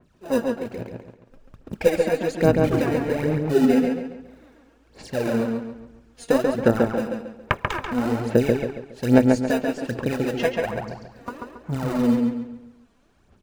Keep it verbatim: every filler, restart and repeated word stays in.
Guess I just got out of there. So, stop the uh, so, so next step is to put the checkpoint. Um,